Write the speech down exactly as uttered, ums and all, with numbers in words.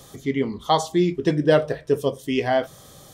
اثيريوم الخاص فيك وتقدر تحتفظ فيها